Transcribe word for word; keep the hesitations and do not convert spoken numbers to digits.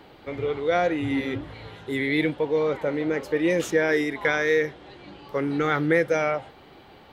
En otro lugar y, y vivir un poco esta misma experiencia, ir cada vez con nuevas metas.